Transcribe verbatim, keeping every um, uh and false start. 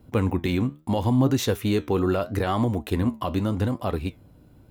പെൺകുട്ടിയും മുഹമ്മദ് ഷഫിയെ പോലുള്ള ഗ്രാമമുഖ്യനും അഭിനന്ദനം അർഹിക്കും.